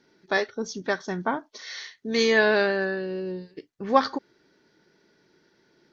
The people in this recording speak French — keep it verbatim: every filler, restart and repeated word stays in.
pas être super sympa. Mais euh, voir comment